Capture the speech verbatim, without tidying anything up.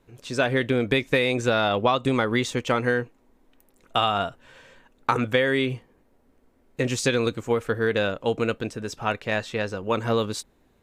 She's out here doing big things. Uh, while doing my research on her, uh, I'm very interested and looking forward for her to open up into this podcast. She has a one hell of a